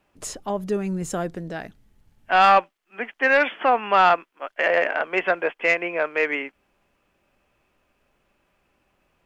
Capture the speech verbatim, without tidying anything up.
of doing this open day? Uh, there are some um, uh, misunderstanding and maybe